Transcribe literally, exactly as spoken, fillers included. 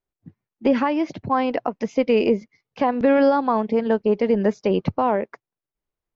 The highest point of the city is Cambrilla Mountain, located in the state park.